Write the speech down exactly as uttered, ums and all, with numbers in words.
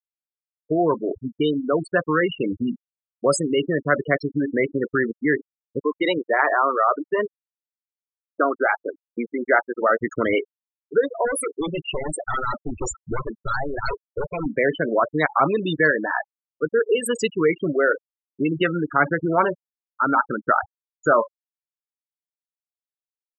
horrible. He gained no separation. He wasn't making the type of catches he was making the previous years. If we're getting that Allen Robinson, don't draft him. He's being drafted as a wide receiver twenty-eight. There's also a good chance that Allen Robinson just wasn't trying out. If I'm Bears fan watching that, I'm going to be very mad. But there is a situation where we didn't give him the contract he wanted. I'm not going to try. So,